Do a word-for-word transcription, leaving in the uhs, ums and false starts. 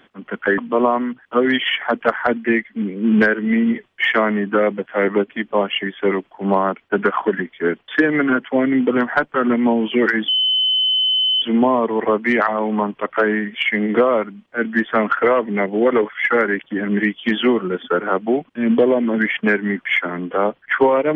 منطقەی بەڵام ئەویش هەتا حدێک نەرمی پیشانیدا بە تایبەتی پاشوی سەرۆککومار تەدەخلی کرد. سێ من ئەتوانم بڵێم حتا لە مەوزوعی زمار و ڕەبیعە و منطقەی شنگار هەربیسان خراب نەبوو وەلەو فشارێکی ئەمریکی زۆر لەسەر هەبوو، بەڵام ئەویش نەرمی پیشاندا. چوارەم